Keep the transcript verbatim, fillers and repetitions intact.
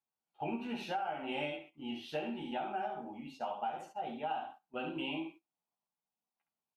同治十二年以审理杨乃武与小白菜一案闻名。